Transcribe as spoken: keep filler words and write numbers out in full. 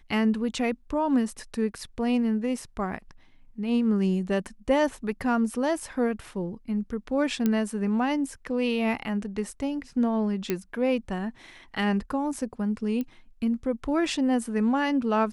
and which I promised to explain in this part, namely that death becomes less hurtful in proportion as the mind's clear and distinct knowledge is greater, and consequently in proportion as the mind loves